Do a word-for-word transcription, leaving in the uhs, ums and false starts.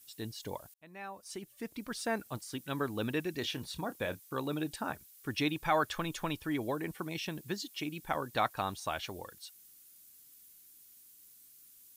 in-store. And now, save fifty percent on Sleep Number Limited Edition Smart Bed for a limited time. For J D Power twenty twenty-three award information, visit j d power dot com slash awards.